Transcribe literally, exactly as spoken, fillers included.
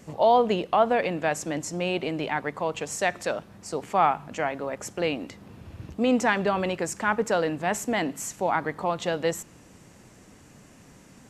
of all the other investments made in the agriculture sector so far, Drago explained. Meantime, Dominica's capital investments for agriculture this